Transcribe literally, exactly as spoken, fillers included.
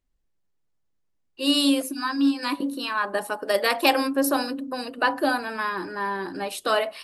Isso, uma menina riquinha lá da faculdade. Ela que era uma pessoa muito, muito bacana na, na, na história.